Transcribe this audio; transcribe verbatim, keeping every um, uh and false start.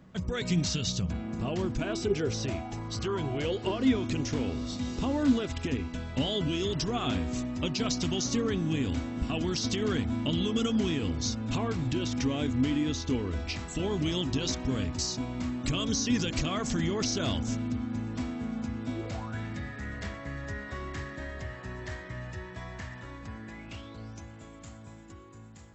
Braking system, power passenger seat, steering wheel audio controls, power liftgate, all-wheel drive, adjustable steering wheel, power steering, aluminum wheels, hard disk drive media storage, four-wheel disc brakes. Come see the car for yourself.